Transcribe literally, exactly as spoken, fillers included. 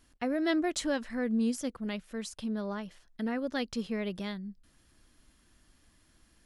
I remember to have heard music when I first came to life, and I would like to hear it again.